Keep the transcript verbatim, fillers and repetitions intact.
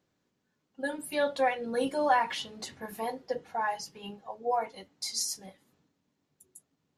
Bloomfield threatened legal action to prevent the prize being awarded to Smith.